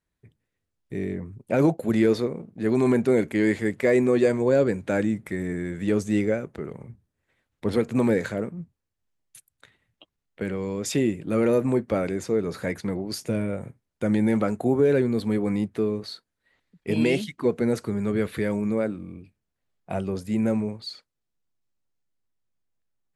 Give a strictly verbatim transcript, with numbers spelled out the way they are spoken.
Eh, algo curioso, llegó un momento en el que yo dije que, ay, no, ya me voy a aventar y que Dios diga, pero por suerte no me dejaron. Pero sí, la verdad muy padre, eso de los hikes me gusta. También en Vancouver hay unos muy bonitos. En Sí. México apenas con mi novia fui a uno al, a los Dínamos.